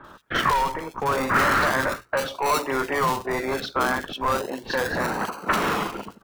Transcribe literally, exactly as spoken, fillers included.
Scouting for agents and escort duty of various clients were incessant.